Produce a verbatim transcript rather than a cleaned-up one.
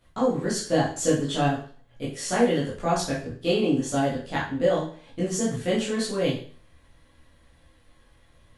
I'll risk that, said the child, excited at the prospect of gaining the side of Cap'n Bill in this adventurous way.